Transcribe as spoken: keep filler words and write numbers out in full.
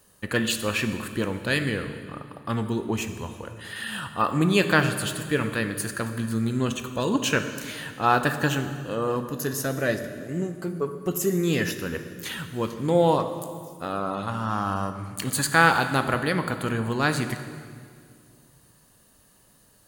Количество ошибок в первом тайме, оно было очень плохое. Мне кажется, что в первом тайме ЦСКА выглядел немножечко получше, а, так скажем, по целесообразнее, ну, как бы посильнее, что ли. Вот, но а, у ЦСКА одна проблема, которая вылазит